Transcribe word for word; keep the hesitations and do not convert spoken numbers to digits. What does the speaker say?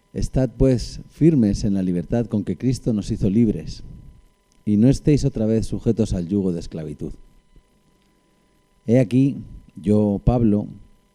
Estad pues firmes en la libertad con que Cristo nos hizo libres, y no estéis otra vez sujetos al yugo de esclavitud. He aquí, yo, Pablo,